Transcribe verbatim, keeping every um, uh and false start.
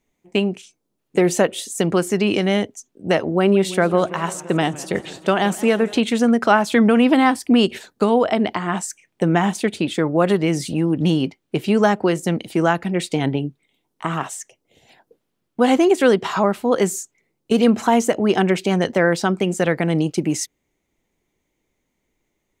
I think there's such simplicity in it that when you struggle, ask the master. Don't ask the other teachers in the classroom. Don't even ask me. Go and ask the master teacher what it is you need. If you lack wisdom, if you lack understanding, ask. What I think is really powerful is it implies that we understand that there are some things that are going to need to be